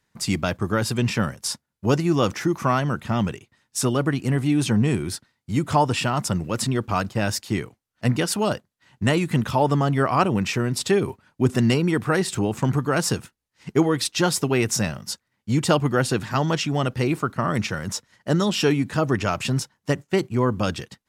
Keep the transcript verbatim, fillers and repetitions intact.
To you by Progressive Insurance. Whether you love true crime or comedy, celebrity interviews or news, you call the shots on what's in your podcast queue. And guess what? Now you can call them on your auto insurance too with the Name Your Price tool from Progressive. It works just the way it sounds. You tell Progressive how much you want to pay for car insurance, and they'll show you coverage options that fit your budget.